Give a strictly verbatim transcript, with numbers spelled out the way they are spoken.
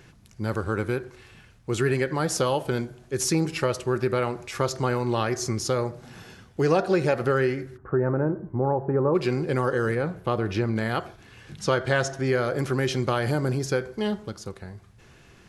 Never heard of it. Was reading it myself, and it seemed trustworthy, but I don't trust my own lights. And so we luckily have a very preeminent moral theologian in our area, Father Jim Knapp. So I passed the uh, information by him, and he said, yeah, looks okay.